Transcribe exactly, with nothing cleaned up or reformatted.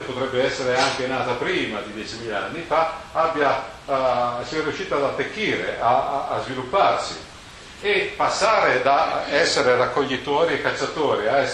potrebbe essere anche nata prima di diecimila anni fa, abbia, uh, sia riuscita ad attecchire, a, a, a svilupparsi, e passare da essere raccoglitori e cacciatori a essere